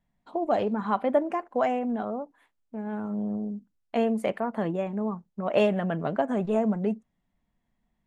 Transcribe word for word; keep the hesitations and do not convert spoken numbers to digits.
thú vị mà hợp với tính cách của em nữa. Ờ, em sẽ có thời gian đúng không? Noel là mình vẫn có thời gian mình đi